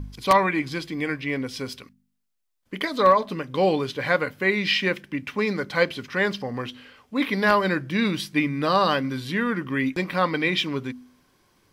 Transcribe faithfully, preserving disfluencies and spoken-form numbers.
It's already existing energy in the system. Because our ultimate goal is to have a phase shift between the types of transformers, we can now introduce the non, the zero degree, in combination with the